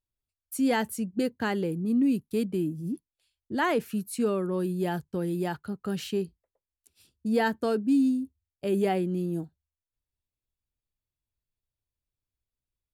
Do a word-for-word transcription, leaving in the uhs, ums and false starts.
tí a ti gbé kalẹ̀ nínú ìkéde yìí láì fi ti ọ̀rọ̀ ìyàtọ̀ ẹ̀yà kankan ṣe. Ìyàtọ̀ bíi ẹ̀yà ènìyàn,